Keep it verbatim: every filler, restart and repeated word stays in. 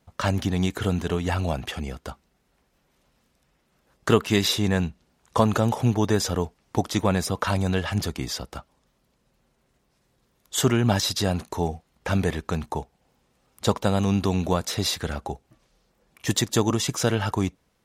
간 기능이 그런대로 양호한 편이었다. 그렇기에 시인은 건강 홍보대사로 복지관에서 강연을 한 적이 있었다. 술을 마시지 않고 담배를 끊고 적당한 운동과 채식을 하고 규칙적으로 식사를 하고 있